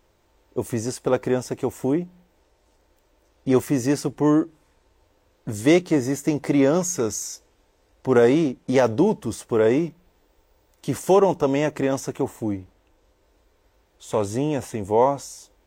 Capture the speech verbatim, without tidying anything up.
Eu fiz isso pela criança que eu fui. E eu fiz isso por ver que existem crianças por aí e adultos por aí que foram também a criança que eu fui. Sozinha, sem voz,